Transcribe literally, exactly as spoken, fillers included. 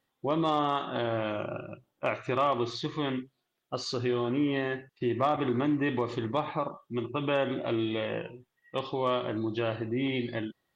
وما اعتراض السفن الصهيونية في باب المندب وفي البحر من قبل الأخوة المجاهدين